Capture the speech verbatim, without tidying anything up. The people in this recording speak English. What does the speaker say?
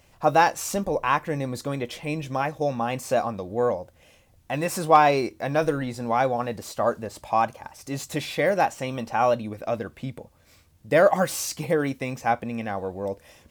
how that simple acronym was going to change my whole mindset on the world. And this is why, another reason why I wanted to start this podcast, is to share that same mentality with other people. There are scary things happening in our world,